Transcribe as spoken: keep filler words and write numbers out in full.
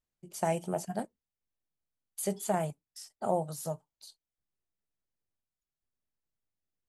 ست ساعات مثلا. ست ساعات. اه بالظبط.